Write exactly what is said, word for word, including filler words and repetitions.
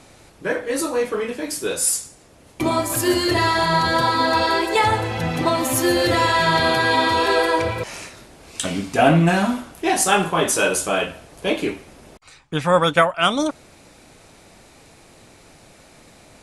There is a way for me to fix this. Are you done now? Yes, I'm quite satisfied. Thank you. Before we go any